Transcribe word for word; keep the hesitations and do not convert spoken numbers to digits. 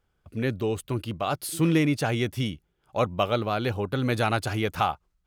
اپنے دوستوں کی بات سن لینی چاہیے تھی اور بغل والے ہوٹل میں جانا چاہیے تھا۔